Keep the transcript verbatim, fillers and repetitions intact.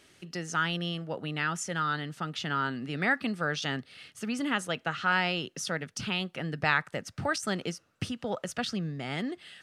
designing what we now sit on and function on, the American version, so the reason it has like the high sort of tank in the back that's porcelain is people, especially men,